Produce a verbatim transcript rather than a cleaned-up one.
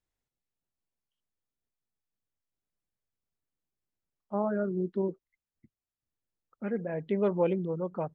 हाँ यार वो तो, अरे बैटिंग और बॉलिंग दोनों का